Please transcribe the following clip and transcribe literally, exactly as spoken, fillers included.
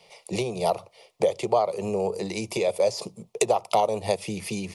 لينير، باعتبار انه الاي تي اف اس اذا تقارنها في في